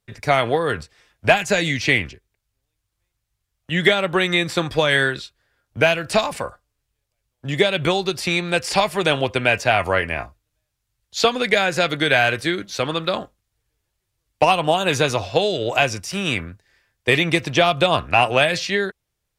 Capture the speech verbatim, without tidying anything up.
the kind words. That's how you change it. You got to bring in some players that are tougher. You got to build a team that's tougher than what the Mets have right now. Some of the guys have a good attitude. Some of them don't. Bottom line is, as a whole, as a team, they didn't get the job done. Not last year,